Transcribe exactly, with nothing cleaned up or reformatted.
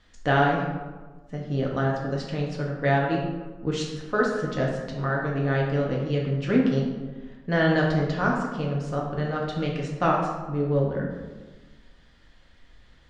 "Die," said he at last, with a strange sort of gravity, which first suggested to Margaret the idea that he had been drinking, not enough to intoxicate himself, but enough to make his thoughts bewildered.